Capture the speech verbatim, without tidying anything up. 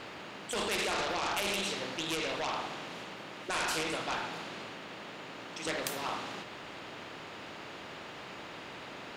做对账的话 ，A B 写成 B A 的话，那前面怎么办？就加个负号。